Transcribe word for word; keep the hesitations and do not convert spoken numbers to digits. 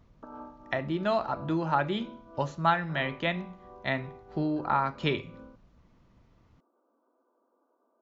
Eddino Abdul Hadi, Osman Merican, and Hoo Ah Kay.